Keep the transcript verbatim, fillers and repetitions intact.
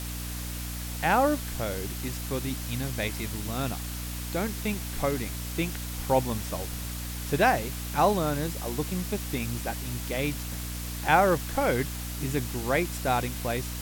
Hour of Code is for the innovative learner. Don't think coding, think problem solving. Today, our learners are looking for things that engage them. Hour of Code is a great starting place